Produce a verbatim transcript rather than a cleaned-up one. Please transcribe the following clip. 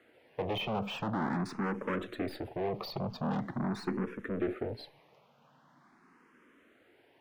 Addition of sugar in small quantities of milk seemed to make no significant difference.